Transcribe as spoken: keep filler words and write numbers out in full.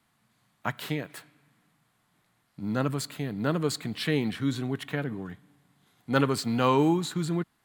I can't. None of us can. None of us can change who's in which category. None of us knows who's in which